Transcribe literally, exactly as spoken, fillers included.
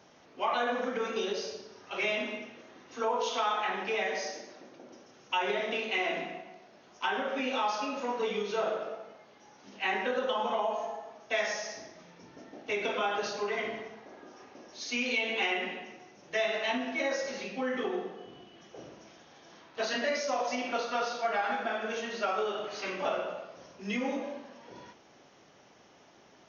What I will be doing is, again, float star M K S I N T N. I would be asking from the user, enter the number of tests taken by the student, C in N, then M K S is equal to, the syntax of C plus plus for dynamic memorization is rather simple, new